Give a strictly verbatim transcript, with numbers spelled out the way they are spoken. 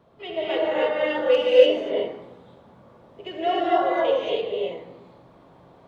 In my program radiation, because no one will take me again.